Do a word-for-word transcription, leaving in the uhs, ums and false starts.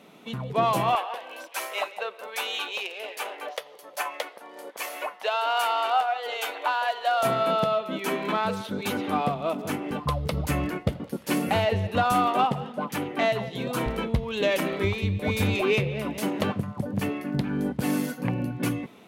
Voice in the breeze, darling, I love you, my sweetheart. As long as you let me be.